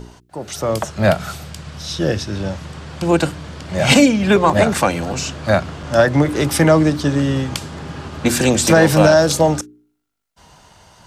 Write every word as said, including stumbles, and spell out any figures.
kop staat. Ja. Jezus, ja. Je wordt er ja. helemaal ja. eng van, jongens. Ja, ja ik, moet, ik vind ook dat je die... Die twee van de IJsland...